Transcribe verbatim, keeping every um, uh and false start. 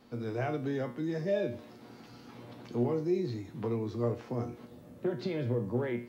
And it had to be up in your head. It wasn't easy, but it was a lot of fun. Their teams were great.